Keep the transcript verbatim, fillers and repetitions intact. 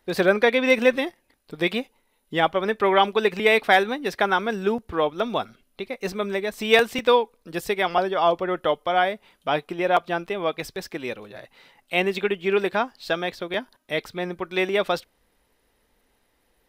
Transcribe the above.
तो इसे रन करके भी देख लेते हैं। तो देखिए यहाँ पर मैंने प्रोग्राम को लिख लिया एक फाइल में जिसका नाम है लूप प्रॉब्लम वन। ठीक है, इसमें हम लेंगे सी एल सी, तो जिससे कि हमारे जो आउटपुट वो टॉप पर आए, बाकी क्लियर आप जानते हैं, वर्क स्पेस क्लियर हो जाए। N is equal to zero लिखा, सम एक्स हो गया, एक्स में इनपुट ले लिया फर्स्ट